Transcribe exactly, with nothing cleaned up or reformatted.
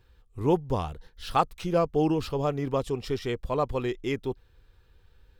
রোববার সাতক্ষীরা পৌরসভা নির্বাচন শেষে ফলাফলে এ তথ্য